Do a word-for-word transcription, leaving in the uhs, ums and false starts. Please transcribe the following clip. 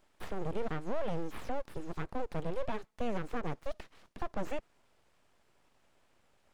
Fond de Libre à vous, l'émission qui vous raconte les libertés informatiques proposées